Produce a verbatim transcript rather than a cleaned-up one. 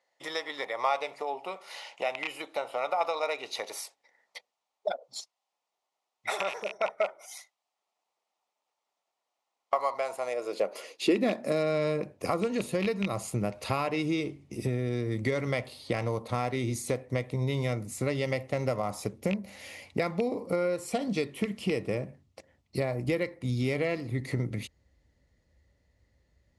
gidilebilir. Ya madem ki oldu, yani yüzdükten sonra da adalara geçeriz. Ama ben sana yazacağım. Şeyde e, az önce söyledin aslında tarihi e, görmek, yani o tarihi hissetmenin yanı sıra yemekten de bahsettin. Yani bu e, sence Türkiye'de, ya gerek yerel hüküm